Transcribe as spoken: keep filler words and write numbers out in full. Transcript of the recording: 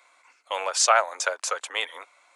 unless silence had such meaning.